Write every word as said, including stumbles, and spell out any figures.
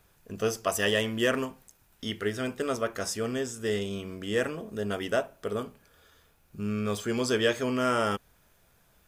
Entonces pasé allá invierno. Y precisamente en las vacaciones de invierno, de Navidad, perdón, nos fuimos de viaje a una,